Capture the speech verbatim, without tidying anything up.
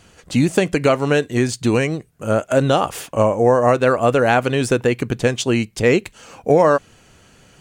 Do you think the government is doing uh, enough, uh, or are there other avenues that they could potentially take? Or